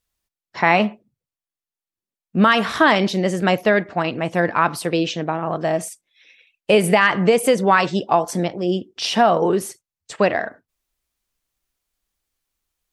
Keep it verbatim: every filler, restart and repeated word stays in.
Okay. My hunch, and this is my third point, my third observation about all of this, is that this is why he ultimately chose Twitter.